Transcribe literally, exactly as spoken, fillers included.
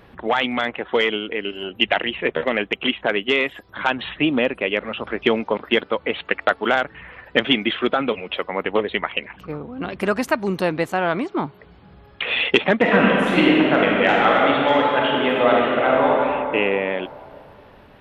Wyman, que fue el, el guitarrista, perdón, el teclista de Yes, Hans Zimmer, que ayer nos ofreció un concierto espectacular. En fin, disfrutando mucho, como te puedes imaginar. Qué bueno. Creo que está a punto de empezar ahora mismo. Está empezando, sí, exactamente. Ahora mismo están subiendo al estrado eh,